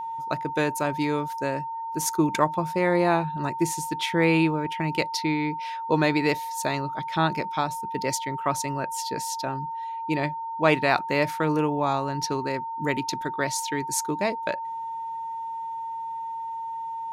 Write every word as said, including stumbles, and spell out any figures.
like a bird's eye view of the the school drop-off area, and like, this is the tree where we're trying to get to. Or maybe they're saying, look, I can't get past the pedestrian crossing, let's just um you know wait it out there for a little while until they're ready to progress through the school gate. But